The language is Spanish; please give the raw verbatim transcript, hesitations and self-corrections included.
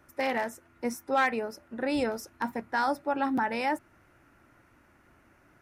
costeras, estuarios, ríos afectados por las mareas